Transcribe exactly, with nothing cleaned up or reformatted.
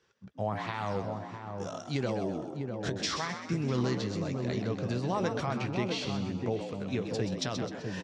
on how, uh, you know, you know, contracting religions like that, you know, because there's a lot of contradiction in both, you know, to each other.